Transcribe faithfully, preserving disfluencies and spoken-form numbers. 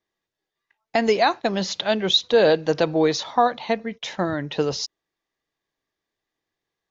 And the alchemist understood that the boy's heart had returned to the sun.